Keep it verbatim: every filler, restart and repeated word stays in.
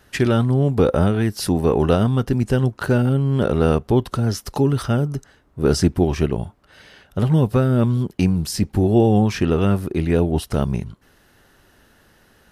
שלנו בארץ ובעולם. אתם איתנו כאן על הפודקאסט כל אחד והסיפור שלו. אנחנו הפעם עם סיפורו של הרב אליהו רוסטמי.